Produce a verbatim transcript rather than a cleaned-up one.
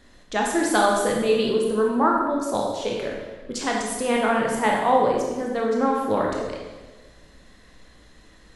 Jess herself said maybe it was the remarkable salt shaker, which had to stand on its head always because there was no floor to it.